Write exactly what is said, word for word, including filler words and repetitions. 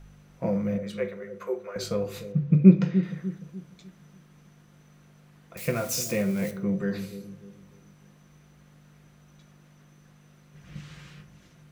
Oh man, he's making me poke myself. I cannot stand that goober.